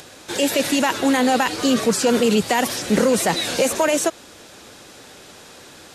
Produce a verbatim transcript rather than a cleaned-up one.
efectiva una nueva incursión militar rusa. Es por eso